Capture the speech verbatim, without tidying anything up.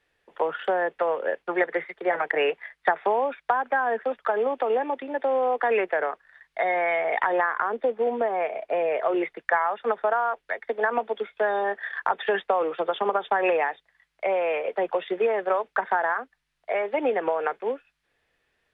όπως το, το βλέπετε εσείς, κυρία Μακρύ. Σαφώς πάντα εχθρός του καλού το λέμε ότι είναι το καλύτερο. Ε, αλλά αν το δούμε ε, ολιστικά, όσον αφορά, ξεκινάμε από τους, ε, από τους εστόλους, από τα σώματα ασφαλείας. Ε, τα είκοσι δύο ευρώ καθαρά ε, δεν είναι μόνα τους.